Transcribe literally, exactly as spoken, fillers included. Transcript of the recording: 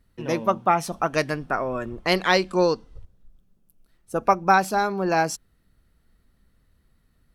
Nagpagpasok agad ng taon. And I quote, sa pagbasa mula